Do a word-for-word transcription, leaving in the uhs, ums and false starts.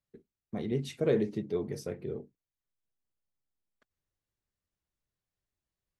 まあ、入れ力入れていって大げさだけど。